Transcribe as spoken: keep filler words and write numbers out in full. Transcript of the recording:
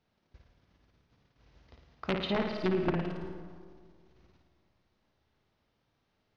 Качать игры.